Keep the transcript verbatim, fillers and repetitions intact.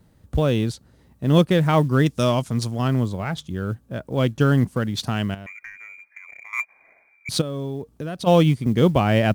plays. And look at how great the offensive line was last year, like during Freddie's time at. So that's all you can go by at